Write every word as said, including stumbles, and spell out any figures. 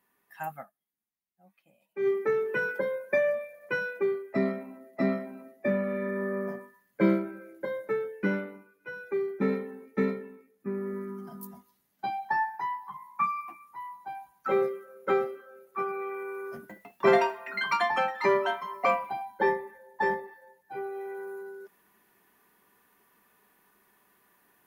cover. Okay.